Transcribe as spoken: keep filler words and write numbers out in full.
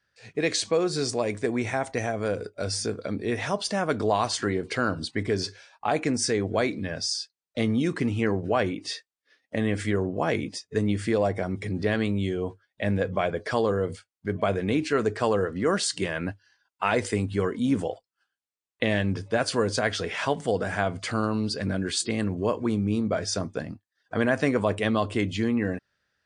It exposes like that we have to have a, a, it helps to have a glossary of terms, because I can say whiteness and you can hear white. And if you're white, then you feel like I'm condemning you, and that by the color of, by the nature of the color of your skin, I think you're evil. And that's where it's actually helpful to have terms and understand what we mean by something. I mean, I think of like M L K Junior